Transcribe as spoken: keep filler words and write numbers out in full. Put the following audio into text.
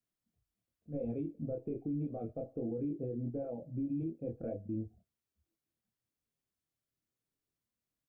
Mary batté quindi i malfattori e liberò Billy e Freddie.